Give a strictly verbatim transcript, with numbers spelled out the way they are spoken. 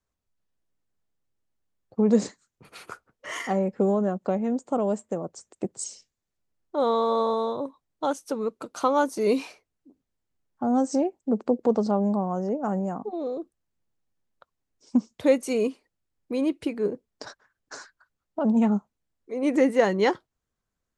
골든, 아니, 그거는 아까 햄스터라고 했을 때 맞췄겠지. 어, 아, 진짜 뭐 약간 강아지. 강아지? 룩북보다 작은 강아지? 아니야. 어, 돼지. 미니피그. 아니야. 미니 돼지 아니야?